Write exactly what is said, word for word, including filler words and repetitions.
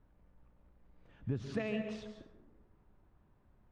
The saints